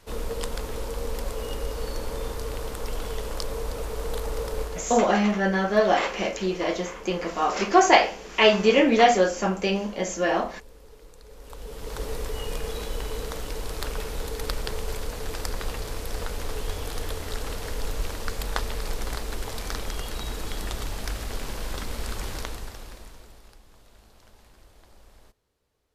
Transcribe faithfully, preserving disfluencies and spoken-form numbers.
Oh, I have another like pet peeve that I just think about because like I didn't realize it was something as well.